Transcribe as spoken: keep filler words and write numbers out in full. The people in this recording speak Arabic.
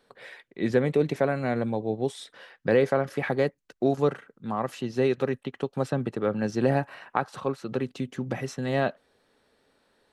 زي ما أنتِ قُلتِ فعلًا أنا لمّا بابُص بالاقي فعلًا في حاجات over ما أعرفش إزاي إدارة تيك توك مثلًا بتبقى منزّلاها عكس خالص إدارة يوتيوب، باحس إن هي